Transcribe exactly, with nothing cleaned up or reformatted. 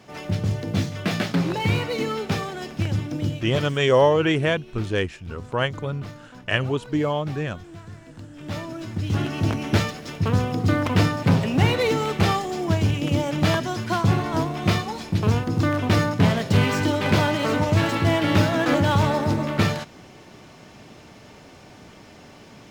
The enemy already had possession of Franklin and was beyond them.